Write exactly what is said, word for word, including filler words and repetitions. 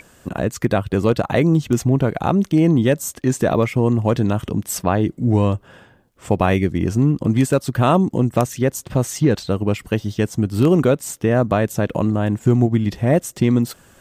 als gedacht. Der sollte eigentlich bis Montagabend gehen, jetzt ist er aber schon heute Nacht um zwei Uhr vorbei gewesen. Und wie es dazu kam und was jetzt passiert, darüber spreche ich jetzt mit Sören Götz, der bei Zeit Online für Mobilitätsthemen